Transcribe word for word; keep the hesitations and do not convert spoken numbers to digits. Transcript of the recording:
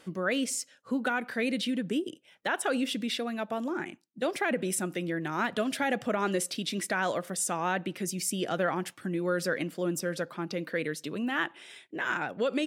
Embrace who God created you to be. That's how you should be showing up online. Don't try to be something you're not. Don't try to put on this teaching style or facade because you see other entrepreneurs or influencers or content creators doing that. Nah, what makes